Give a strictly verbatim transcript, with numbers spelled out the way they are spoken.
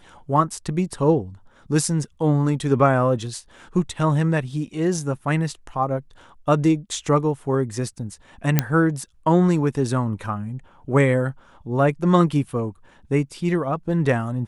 wants to be told, listens only to the biologists who tell him that he is the finest product of the struggle for existence, and herds only with his own kind, where, like the monkey folk, they teeter up and down in